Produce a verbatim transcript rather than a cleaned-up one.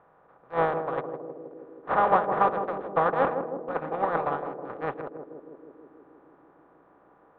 than like how I, how this thing started was more in line with vision.